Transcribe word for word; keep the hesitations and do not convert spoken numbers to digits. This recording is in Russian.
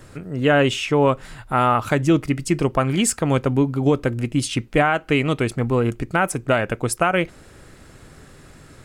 Я еще а, ходил к репетитору по английскому, это был год так две тысячи пятый, ну, то есть мне было лет пятнадцать, да, я такой старый.